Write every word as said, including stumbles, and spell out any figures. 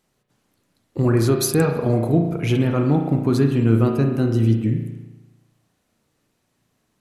On les observe en groupes généralement composés d'une vingtaine d'individus.